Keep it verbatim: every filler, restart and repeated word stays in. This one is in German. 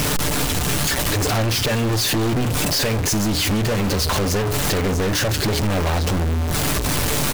Des Anstandes wegen zwängt sie sich wieder in das Korsett der gesellschaftlichen Erwartungen.